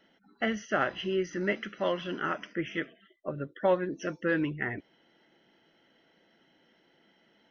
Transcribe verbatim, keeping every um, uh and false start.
As such, he is the Metropolitan Archbishop of the Province of Birmingham.